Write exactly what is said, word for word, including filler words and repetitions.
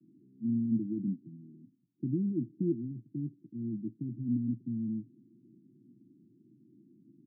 and the wooden fire. So these are two aspects of the subharmonicon